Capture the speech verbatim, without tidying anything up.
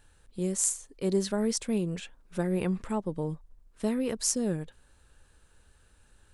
Yes, it is very strange, very improbable, very absurd.